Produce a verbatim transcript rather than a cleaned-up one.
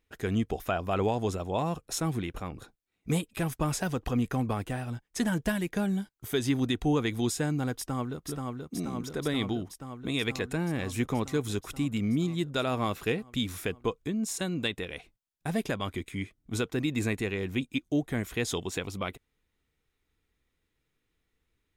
reconnu pour faire valoir vos avoirs sans vous les prendre. Mais quand vous pensez à votre premier compte bancaire, tu sais, dans le temps à l'école, là, vous faisiez vos dépôts avec vos scènes dans la petite enveloppe. Petite enveloppe, petite enveloppe, mmh, c'était bien beau. Mais avec le temps, ce vieux compte-là vous a coûté des milliers de dollars en frais, puis vous ne faites pas une scène d'intérêt. Avec la Banque Q, vous obtenez des intérêts élevés et aucun frais sur vos services bancaires.